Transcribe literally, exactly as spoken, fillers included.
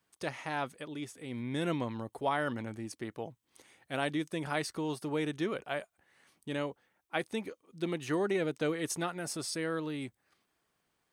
to have at least a minimum requirement of these people. And I do think high school is the way to do it. I, you know, I think the majority of it, though, it's not necessarily